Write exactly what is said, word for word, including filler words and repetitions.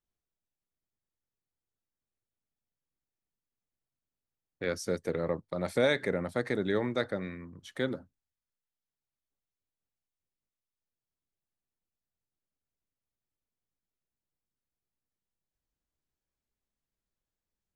يا ساتر يا رب، انا فاكر انا فاكر اليوم ده كان مشكلة.